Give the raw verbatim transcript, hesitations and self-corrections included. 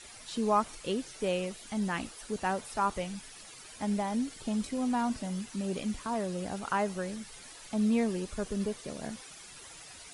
She walked eight days and nights without stopping, and then came to a mountain made entirely of ivory and nearly perpendicular.